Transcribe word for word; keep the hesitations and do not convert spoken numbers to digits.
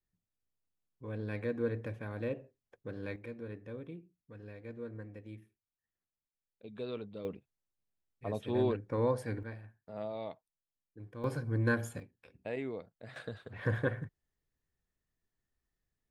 ولا جدول التفاعلات ولا الجدول الدوري ولا جدول مندليف؟ الجدول الدوري. يا على سلام، طول. انت واثق بقى. اه. انت واثق من نفسك. ايوه.